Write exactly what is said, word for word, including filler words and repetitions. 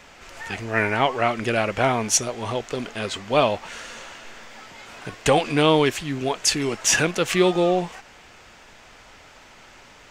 If they can run an out route and get out of bounds, that will help them as well. I don't know if you want to attempt a field goal.